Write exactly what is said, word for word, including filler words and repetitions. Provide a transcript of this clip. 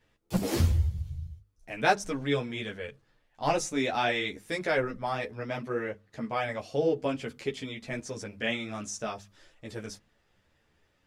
And that's the real meat of it. Honestly, I think I re- my, remember combining a whole bunch of kitchen utensils and banging on stuff into this